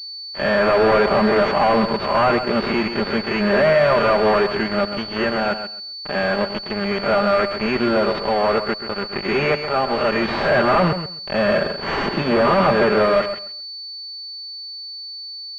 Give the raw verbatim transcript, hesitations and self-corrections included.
Det har varit Andreas Alm på sparken och cirkusen kring det, och det har varit tjugohundratio när man fick en ny tränare Kniller och Skare flyttade till Grekland, och så är det ju sällan eh, Siarna berört